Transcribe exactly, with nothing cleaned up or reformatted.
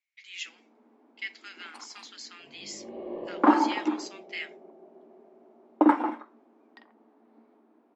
Dijon, quatre-vingts cent soixante-dix, à Rosières-en-Santerre.